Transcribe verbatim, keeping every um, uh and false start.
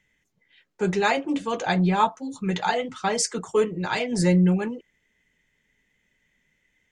Begleitend wird ein Jahrbuch mit allen preisgekrönten Einsendungen